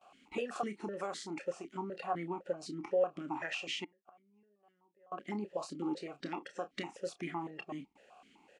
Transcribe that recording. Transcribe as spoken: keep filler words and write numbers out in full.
Painfully conversant with the uncanny weapons employed by the Hashashin, I knew now beyond any possibility of doubt that death was behind me.